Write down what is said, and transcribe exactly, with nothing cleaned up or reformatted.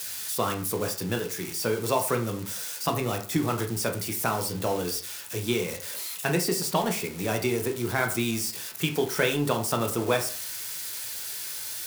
line for Western militaries. So it was offering them something like two hundred seventy thousand dollars a year. And this is astonishing, the idea that you have these people trained on some of the West